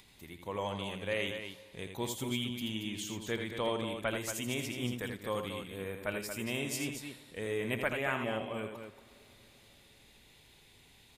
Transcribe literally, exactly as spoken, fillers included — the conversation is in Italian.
i coloni ebrei eh, costruiti su territori palestinesi, in territori eh, palestinesi. Eh, ne parliamo eh,